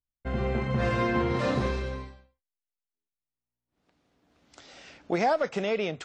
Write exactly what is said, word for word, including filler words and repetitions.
We have a Canadian